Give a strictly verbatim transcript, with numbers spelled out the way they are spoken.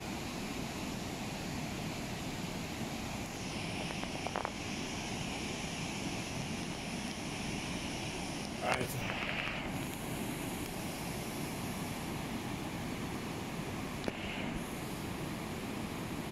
Alter.